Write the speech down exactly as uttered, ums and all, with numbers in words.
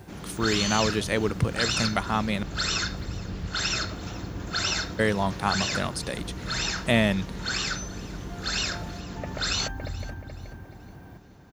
free, and I was just able to put everything behind me in a very long time up there on stage. And